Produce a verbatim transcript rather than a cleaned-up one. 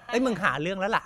เอ้ยมึงหาเรื่องแล้วล่ะ